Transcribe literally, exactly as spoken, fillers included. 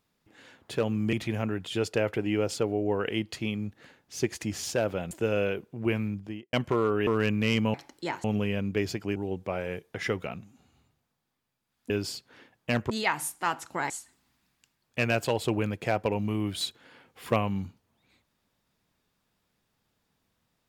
till mid eighteen hundreds, just after the U S Civil War, eighteen sixty-seven, the when the emperor is in name yes. only and basically ruled by a shogun. Is emperor? Yes, that's correct. And that's also when the capital moves from